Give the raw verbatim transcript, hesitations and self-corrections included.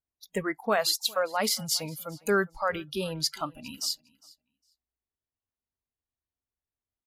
the requests for licensing from third-party games companies.